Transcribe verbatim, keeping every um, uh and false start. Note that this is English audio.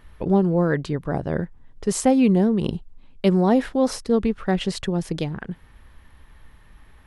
One word, dear brother, to say you know me, and life will still be precious to us again.